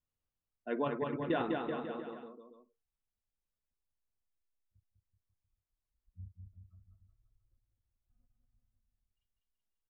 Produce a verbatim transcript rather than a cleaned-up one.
Hai qualche rimpianto?